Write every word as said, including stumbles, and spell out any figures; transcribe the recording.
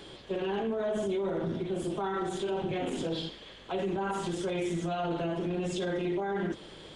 than anywhere else in Europe because the farmers stood up against it. I think that's a disgrace as well, that the Minister of the Environment